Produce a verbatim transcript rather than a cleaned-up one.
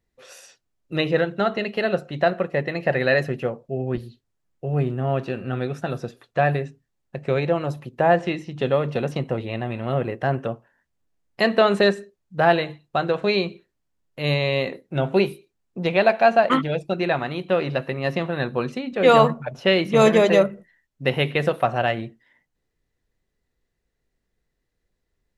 Me dijeron, no, tiene que ir al hospital porque tienen que arreglar eso. Y yo, uy, uy, no, yo no me gustan los hospitales. ¿A qué voy a ir a un hospital? Sí, sí, yo lo, yo lo siento bien, a mí no me duele tanto. Entonces, dale, cuando fui, eh, no fui. Llegué a la casa y Ah, yo escondí la manito y la tenía siempre en el bolsillo y yo me yo, parché y yo, yo, yo. simplemente dejé que eso pasara ahí.